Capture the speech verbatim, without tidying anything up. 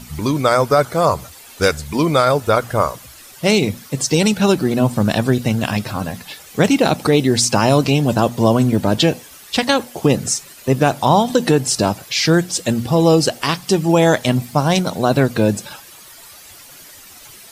Blue Nile dot com. That's Blue Nile dot com. Hey, it's Danny Pellegrino from Everything Iconic. Ready to upgrade your style game without blowing your budget? Check out Quince. They've got all the good stuff, shirts and polos, activewear, and fine leather goods,